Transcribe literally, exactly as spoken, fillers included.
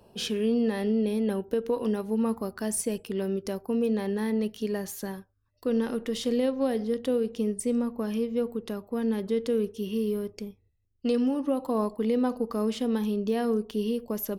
ishirini na nne na upepo unavuma kwa kasi ya kilomita kumi na nane kila saa. Kuna utoshelevu wa joto wiki nzima, kwa hivyo kutakuwa na joto wiki hii yote. Ni murwa kwa wakulima kukausha mahindi yao wiki hii kwa sababu